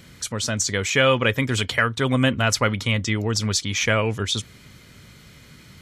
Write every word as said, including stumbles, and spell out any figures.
makes more sense to go show, but I think there's a character limit, and that's why we can't do Words and Whiskey show versus